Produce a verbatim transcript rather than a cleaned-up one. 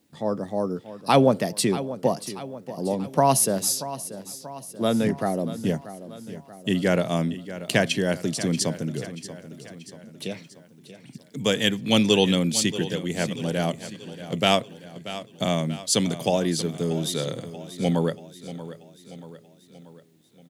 harder, harder. I want that too, but along the process, let them know you're proud of them. Yeah, yeah. You gotta um catch your athletes doing something good. Yeah. But and one little known secret that we haven't let out about um some of the qualities of those uh, one more rep.